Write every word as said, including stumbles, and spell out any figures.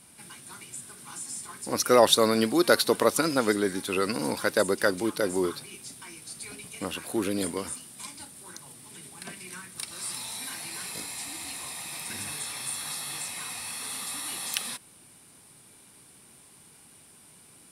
Он сказал, что оно не будет так стопроцентно выглядеть уже, ну, хотя бы как будет, так будет. Ну, чтобы хуже не было.